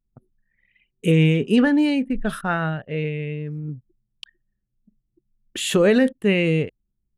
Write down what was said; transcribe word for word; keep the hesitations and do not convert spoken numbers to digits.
אם אני הייתי ככה שואלת